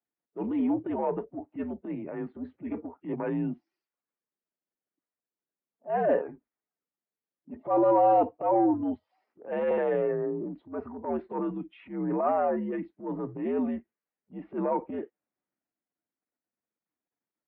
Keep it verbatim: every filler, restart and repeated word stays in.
Então nenhum tem roda. Por que não tem? Aí você explica por quê, mas... É... E fala lá, tal, no... é... eles começam a contar uma história do tio e lá, e a esposa dele, e sei lá o que.